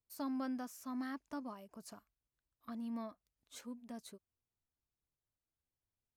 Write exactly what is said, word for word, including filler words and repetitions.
सम्बन्ध समाप्त भएको छ अनि म क्षुब्ध छु।